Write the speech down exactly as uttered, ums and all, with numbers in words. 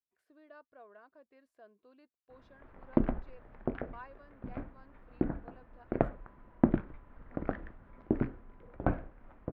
Maxvida प्रौढां खातीर संतुलित पोशण पूरक चेर by one get one free उपलब्ध आसा?